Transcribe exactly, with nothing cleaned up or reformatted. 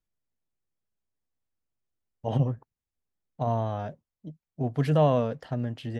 哦，啊，一我不知道他们之间